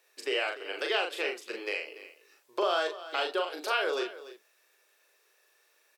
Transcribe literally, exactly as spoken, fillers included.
is the acronym. They gotta change the name. But I don't entirely